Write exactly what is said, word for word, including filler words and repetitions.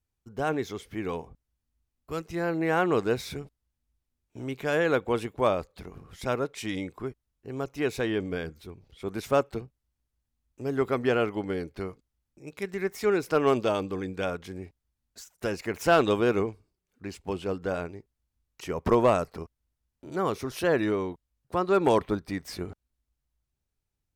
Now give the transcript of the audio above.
Dani sospirò. Quanti anni hanno adesso? Micaela quasi quattro, Sara cinque e Mattia sei e mezzo. Soddisfatto? Meglio cambiare argomento. In che direzione stanno andando le indagini? Stai scherzando, vero? Rispose Aldani. Ci ho provato. No, sul serio, quando è morto il tizio?